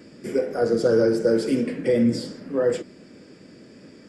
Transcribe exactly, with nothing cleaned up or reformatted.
As I say, those those ink pens wrote